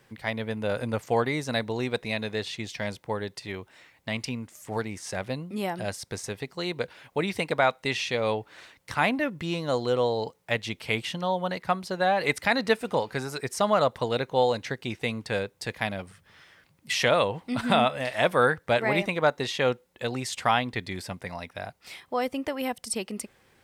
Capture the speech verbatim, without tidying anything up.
kind of in the in the forties, and I believe at the end of this she's transported to nineteen forty-seven yeah. uh, specifically. But what do you think about this show kind of being a little educational when it comes to that? It's kind of difficult because it's, it's somewhat a political and tricky thing to to kind of show mm-hmm. uh, ever. But right. what do you think about this show at least trying to do something like that? Well, I think that we have to take into